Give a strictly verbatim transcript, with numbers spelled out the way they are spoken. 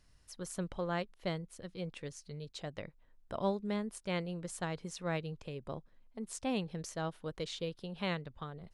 with some polite fence of interest in each other, the old man standing beside his writing-table and staying himself with a shaking hand upon it.